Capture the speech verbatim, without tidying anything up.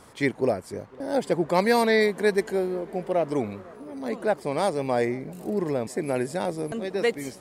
circulația. Ăștia cu camioane crede că cumpăra drumul. Mai claxonează, mai urlă, semnalizează. Vedeți